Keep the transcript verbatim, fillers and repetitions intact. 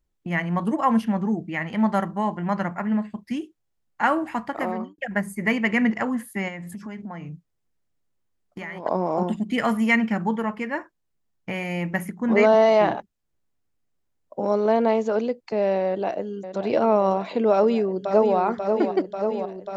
يعني مضروب او مش مضروب، يعني اما ضرباه بالمضرب قبل ما تحطيه، او حطاه اه. كفانيليا بس ده يبقى جامد قوي في في شويه ميه اه. يعني. اه. او اه. تحطيه قصدي يعني كبودره كده، آه بس يكون دايب والله، شوية. والله انا عايزه اقولك، آه، لا الطريقه حلوه قوي وتجوع.